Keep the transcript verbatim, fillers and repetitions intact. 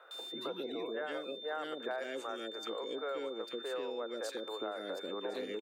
Ik zie dat hier, ja, ja, ja, bedrijven maken natuurlijk ook, ook, uh, wordt ook veel WhatsApp gebruikt.